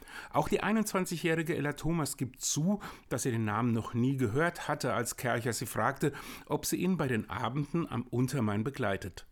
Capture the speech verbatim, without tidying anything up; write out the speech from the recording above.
Auch die einundzwanzigjährige Ella Thomas gibt zu, dass sie den Namen noch nie gehört hatte, als Kercher sie fragte, ob sie ihn bei den Abenden am Untermain begleitet.